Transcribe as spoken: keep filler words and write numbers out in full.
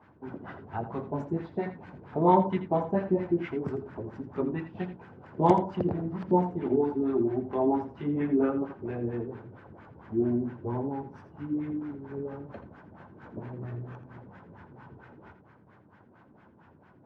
À quoi pensais-tu? Comment tu penses à quelque chose? Comme des chèques. Pense-t-il rouge, pense-t-il rose, ou pense-t-il la fleur? Ou pense-t-il la fleur?